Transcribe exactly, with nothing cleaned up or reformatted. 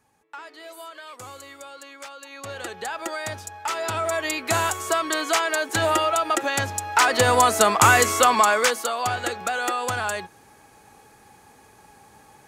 I just wanna rollie, rollie, rollie with a dapper ranch. I already got some designer to hold on my pants. I just want some ice on my wrist so I look better when I